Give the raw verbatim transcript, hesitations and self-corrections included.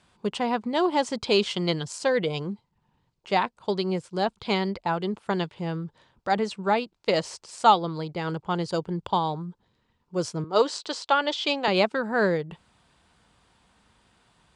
which I have no hesitation in asserting, Jack, holding his left hand out in front of him, brought his right fist solemnly down upon his open palm, was the most astonishing I ever heard.